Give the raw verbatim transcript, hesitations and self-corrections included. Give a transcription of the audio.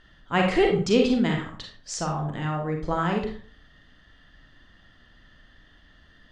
"I could dig him out," Solomon Owl replied.